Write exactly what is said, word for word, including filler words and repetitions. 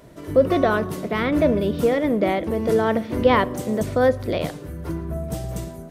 Put the dots randomly here and there with a lot of gaps in the first layer.